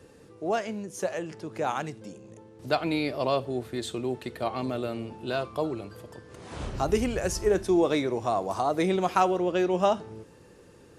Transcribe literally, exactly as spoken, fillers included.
وإن سألتك عن الدين؟ دعني أراه في سلوكك عملا لا قولا فقط. هذه الأسئلة وغيرها وهذه المحاور وغيرها